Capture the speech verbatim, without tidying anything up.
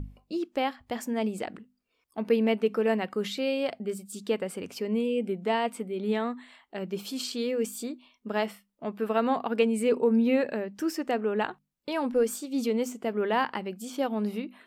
hyper personnalisable. On peut y mettre des colonnes à cocher, des étiquettes à sélectionner, des dates, des liens, euh, des fichiers aussi. Bref, on peut vraiment organiser au mieux euh, tout ce tableau-là. Et on peut aussi visionner ce tableau-là avec différentes vues